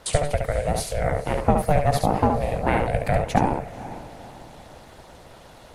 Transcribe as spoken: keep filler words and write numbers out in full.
terrifically this year, and hopefully this will help me land a good job.